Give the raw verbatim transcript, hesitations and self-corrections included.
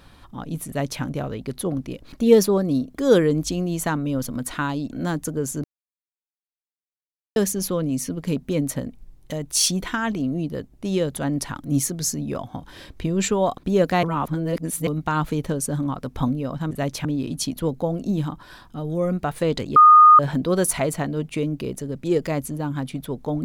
啊，一直在强调的一个重点。第二说你个人经历上没有什么差异，那这个是第二是说你是不是可以变成呃其他领域的第二专长，你是不是有哈？比如说比尔盖茨跟巴菲特是很好的朋友，他们在前面也一起做公益哈。呃，沃伦巴菲特也很多的财产都捐给这个比尔盖茨，让他去做公益。